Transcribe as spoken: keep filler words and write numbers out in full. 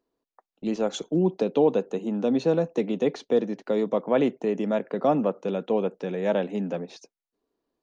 Lisaks uute toodete hindamisele tegid eksperdid ka juba kvaliteedimärke kandvatele toodetele järelhindamist.